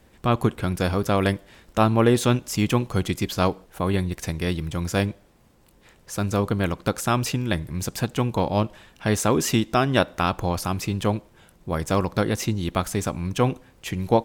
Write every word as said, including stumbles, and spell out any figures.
包括強制口罩令，但莫里遜始終拒絕接受，否認疫情嘅嚴重性。新州今日錄得三千零五十七宗個案，係首次單日打破三千宗。維州錄得一千二百四十五宗，全國